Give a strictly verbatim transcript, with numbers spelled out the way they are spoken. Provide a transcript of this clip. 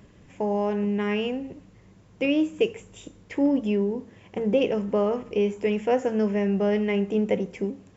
four nine three six two U and date of birth is twenty first of November nineteen thirty two